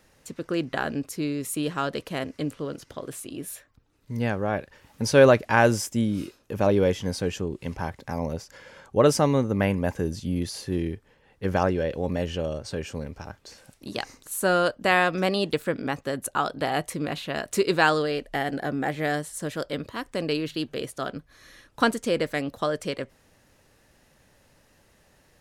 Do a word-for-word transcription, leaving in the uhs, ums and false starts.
typically done to see how they can influence policies. Yeah, right. And so, like, as the evaluation and social impact analyst, what are some of the main methods used to evaluate or measure social impact? Yeah, so there are many different methods out there to measure, to evaluate and uh, measure social impact, and they're usually based on quantitative and qualitative.